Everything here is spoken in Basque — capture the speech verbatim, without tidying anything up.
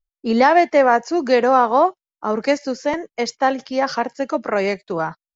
Hilabete batzuk geroago aurkeztu zen estalkia jartzeko proiektua.